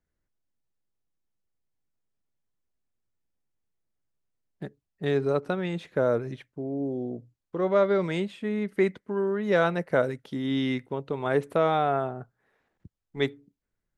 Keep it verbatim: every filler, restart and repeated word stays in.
Exatamente, cara. E, tipo, provavelmente feito por I A, né, cara? Que quanto mais tá.